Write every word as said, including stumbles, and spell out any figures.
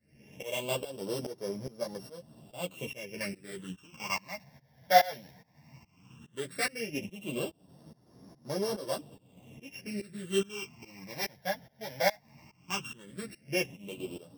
oranlardan dolayı bakalım hızlanması daha kısa şarjman gördüğü için oranlar daha iyi. doksan beygir gücülü manuel olan üç bin yedi yüz elli devirde verirken bunda maksimum güç dört binde geliyor.